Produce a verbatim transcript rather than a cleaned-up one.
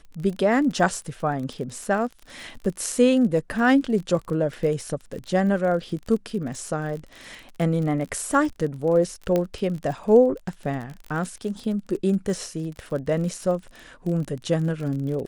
began justifying himself, but seeing the kindly jocular face of the general, he took him aside and in an excited voice told him the whole affair, asking him to intercede for Denisov, whom the general knew.